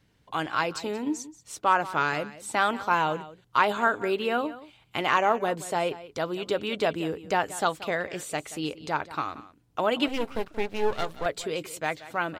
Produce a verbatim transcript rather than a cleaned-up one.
on iTunes, Spotify, SoundCloud, iHeartRadio, and at our website, w w w dot self care is sexy dot com. I want to give you a quick preview of what to expect from